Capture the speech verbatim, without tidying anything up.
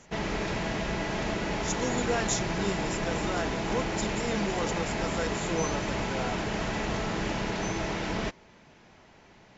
что вы раньше мне не сказали, вот тебе и можно сказать зона тогда.